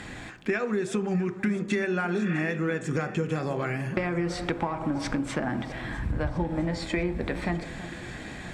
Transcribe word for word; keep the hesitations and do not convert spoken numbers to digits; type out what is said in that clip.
Various departments concerned, the Home Ministry, the Defense.